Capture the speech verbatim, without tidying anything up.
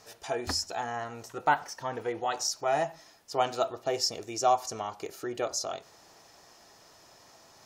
post, and the back's kind of a white square, so I ended up replacing it with these aftermarket three dot sights.